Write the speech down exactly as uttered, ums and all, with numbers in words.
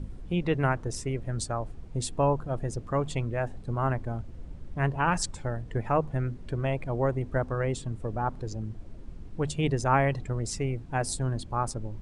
He did not deceive himself. He spoke of his approaching death to Monica, and asked her to help him to make a worthy preparation for baptism, which he desired to receive as soon as possible.